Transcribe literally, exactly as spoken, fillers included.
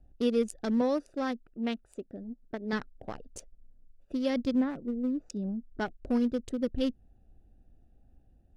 It is almost like Mexican, but not quite. Thea did not release him, but pointed to the paper.